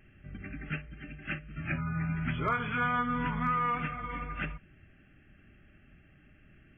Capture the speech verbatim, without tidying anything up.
شجر